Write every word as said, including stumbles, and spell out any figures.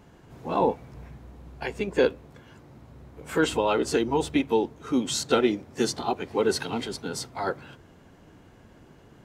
Well, I think that, first of all, I would say most people who study this topic, what is consciousness, are